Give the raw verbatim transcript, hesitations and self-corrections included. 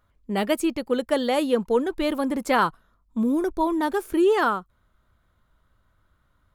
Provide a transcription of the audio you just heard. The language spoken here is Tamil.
நகைச்சீட்டு குலுக்கல்ல என் பொண்ணு பேர் வந்துடுச்சா? மூணு பவுன் நகை ஃப்ரீயா?